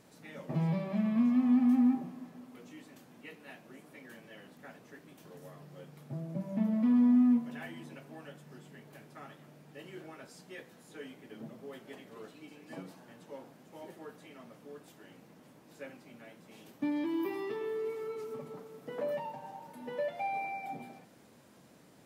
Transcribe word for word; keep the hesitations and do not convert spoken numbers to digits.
scales. But using, getting that ring finger in there is kind of tricky for a while. But, but now you're using a four notes per string pentatonic. Then you would want to skip so you could avoid getting a repeating note. And twelve, twelve, fourteen on the fourth string, seventeen, nineteen.